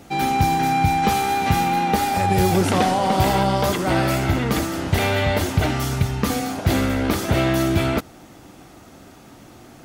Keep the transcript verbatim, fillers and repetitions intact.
And it was all right.